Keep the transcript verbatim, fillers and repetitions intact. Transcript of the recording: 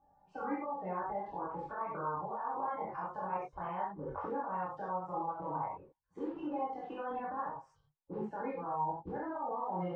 Cerebral Therapist or Prescriber will outline a customized plan with clear milestones along the way, so you can get to feeling your best. With Cerebral, you're not alone in